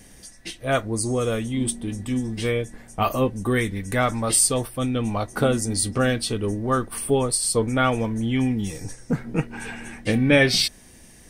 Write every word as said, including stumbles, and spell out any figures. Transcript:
That was what I used to do then. I upgraded, got myself under my cousin's branch of the workforce, so now I'm union. And that sh